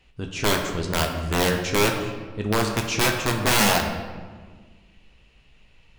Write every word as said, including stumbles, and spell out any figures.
The church was not their church, it was the church of God.